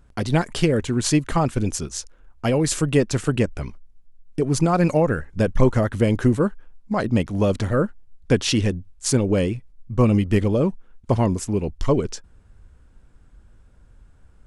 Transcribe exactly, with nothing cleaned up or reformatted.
I do not care to receive confidences. I always forget to forget them. It was not in order that Pocock Vancouver might make love to her, that she had sent away Bonamy Bigelow, the harmless little poet.